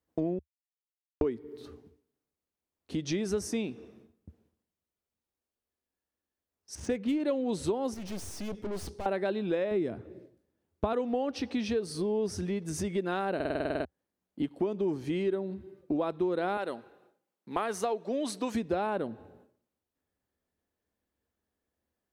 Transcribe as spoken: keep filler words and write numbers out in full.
um, oito, que diz assim: seguiram os onze discípulos para Galiléia, para o monte que Jesus lhe designara, e quando o viram, o adoraram, mas alguns duvidaram.